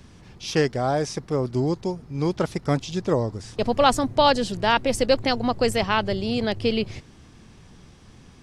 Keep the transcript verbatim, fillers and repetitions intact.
chegar esse produto no traficante de drogas. E a população pode ajudar, percebeu que tem alguma coisa errada ali naquele...